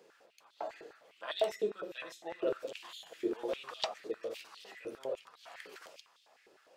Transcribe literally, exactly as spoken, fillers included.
मैंने इसके कोई फैक्ट्स नहीं रखा, फिर हो गई तो आपको देखो